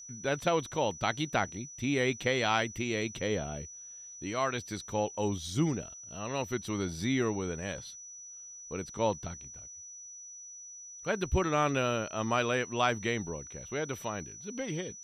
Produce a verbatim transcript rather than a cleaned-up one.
That's how it's called, Taki Taki, T A K I T A K I. The artist is called Ozuna. I don't know if it's with a Z or with an S, but it's called Taki Taki. I had to put it on, uh, on my live game broadcast. We had to find it. It's a big hit.